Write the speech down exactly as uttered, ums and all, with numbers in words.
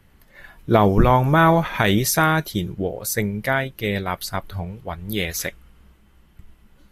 流浪貓喺沙田禾盛街嘅垃圾桶搵野食